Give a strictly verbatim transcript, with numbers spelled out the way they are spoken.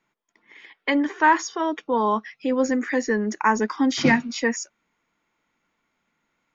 In the First World War he was imprisoned as a conscientious